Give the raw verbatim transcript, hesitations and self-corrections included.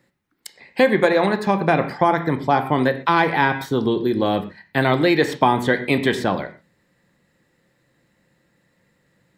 Hey everybody, I want to talk about a product and platform that I absolutely love and our latest sponsor, Interseller.